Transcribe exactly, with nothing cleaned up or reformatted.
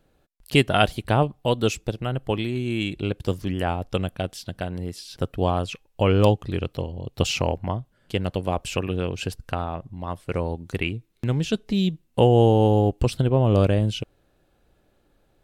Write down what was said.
Κοίτα, αρχικά όντως πρέπει να είναι πολύ λεπτοδουλειά το να κάτσεις να κάνεις τατουάζ ολόκληρο το, το σώμα και να το βάψεις όλο ουσιαστικά μαύρο γκρι. Νομίζω ότι ο, πώς τον είπαμε, ο Λορένζο,